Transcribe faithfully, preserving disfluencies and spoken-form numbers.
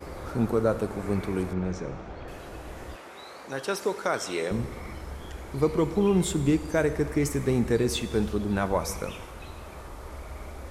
Încă o dată cuvântul lui Dumnezeu. În această ocazie vă propun un subiect care cred că este de interes și pentru dumneavoastră.